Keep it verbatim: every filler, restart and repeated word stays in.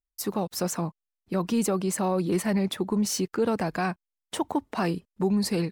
수가 없어서 여기저기서 예산을 조금씩 끌어다가 초코파이, 몽쉘,